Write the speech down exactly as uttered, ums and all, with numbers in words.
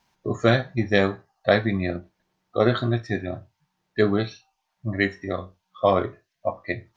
Bwffe, iddew, daufiniog, goruwch yn naturiol, dywyll, enghreifftiol, choed, hopcyn